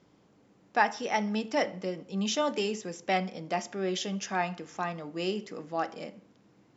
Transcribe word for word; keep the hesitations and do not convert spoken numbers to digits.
but he admitted the initial days were spent in desperation trying to find a way to avoid it